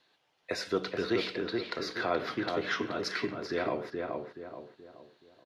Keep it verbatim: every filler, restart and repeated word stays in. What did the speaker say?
Es wird berichtet, dass Karl Friedrich schon als Kind sehr auf